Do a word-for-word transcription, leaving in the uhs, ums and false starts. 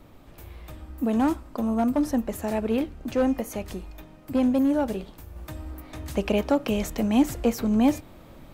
Bueno, como vamos a empezar abril, yo empecé aquí. Bienvenido a abril. Decreto que este mes es un mes